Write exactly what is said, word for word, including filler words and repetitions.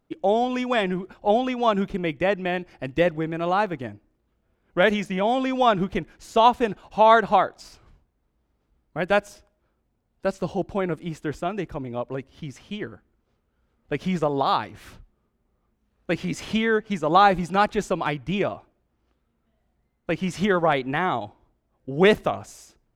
The only one who, only one who can make dead men and dead women alive again. Right? He's the only one who can soften hard hearts. Right? That's, that's the whole point of Easter Sunday coming up. Like, he's here. Like, he's alive. Like, he's here, he's alive. He's not just some idea. Like, he's here right now with us.